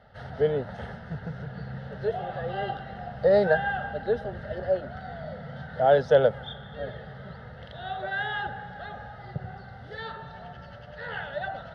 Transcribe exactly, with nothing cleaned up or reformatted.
Ik weet niet. Het is op het één één. één hè? Het is op het één één. Ja, dat is zelf. Ja.